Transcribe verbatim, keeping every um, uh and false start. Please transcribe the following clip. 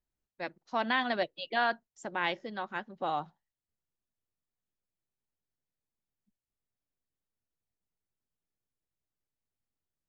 แบบพอนั่งอะไรแบบนี้ก็สบายขึ้นเนาะคะคุณปอ